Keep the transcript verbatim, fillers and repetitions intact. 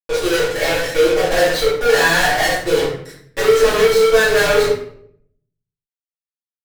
que é feita para estipular, assim, principalmente quando